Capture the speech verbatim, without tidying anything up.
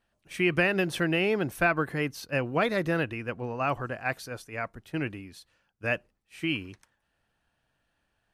She abandons her name and fabricates a white identity that will allow her to access the opportunities that she